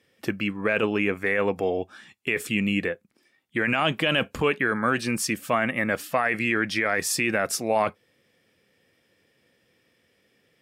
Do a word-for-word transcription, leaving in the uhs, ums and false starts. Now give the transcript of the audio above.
to be readily available if you need it. You're not going to put your emergency fund in a five-year G I C that's locked.